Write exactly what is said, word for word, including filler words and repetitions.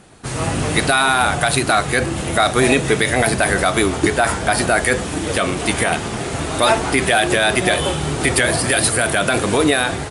Kita kasih target, K P U ini B P K kasih target K P U, kita kasih target jam tiga. Kalau tidak ada, tidak tidak tidak segera datang gemboknya.